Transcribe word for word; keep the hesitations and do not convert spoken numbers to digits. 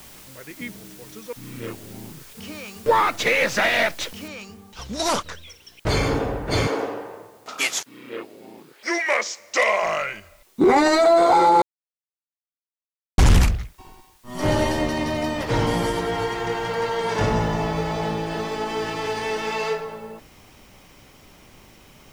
by the evil forces of King. What is it? King. Look! It's you must die!